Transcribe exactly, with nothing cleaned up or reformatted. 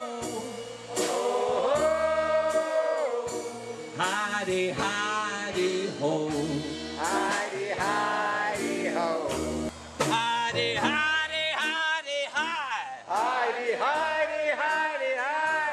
Hidey, hidey, ho. Hidey, hidey, ho. Hidey, hidey, hidey, hi. Hidey, hidey, hidey, hi.